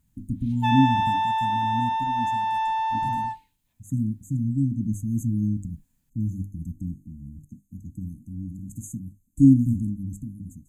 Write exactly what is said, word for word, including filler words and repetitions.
Se on julkisessa isoja jotain lahjakkaita tyyppejä, jotka tekee tällaista pyllyvillistä ihmiset.